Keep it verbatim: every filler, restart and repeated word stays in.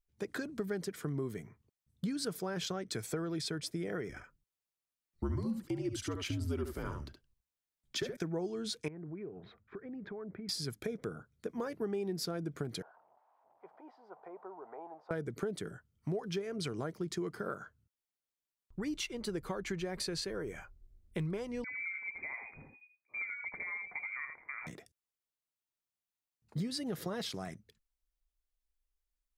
that could prevent it from moving. Use a flashlight to thoroughly search the area. Remove any obstructions that are found. Check the rollers and wheels for any torn pieces of paper that might remain inside the printer. If pieces of paper remain inside the printer, more jams are likely to occur. Reach into the cartridge access area and manually using a flashlight,